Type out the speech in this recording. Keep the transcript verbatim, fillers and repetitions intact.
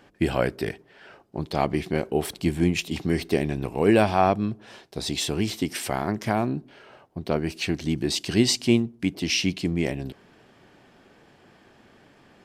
wie heute. Und da habe ich mir oft gewünscht, ich möchte einen Roller haben, dass ich so richtig fahren kann. Und da habe ich gesagt, liebes Christkind, bitte schicke mir einen